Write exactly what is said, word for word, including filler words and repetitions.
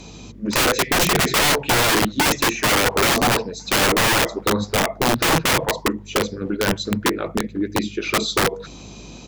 За текущий срок есть еще возможность ворваться в топ сто пунктов, поскольку сейчас мы наблюдаем эс энд пи на отметке две тысячи шестьсот.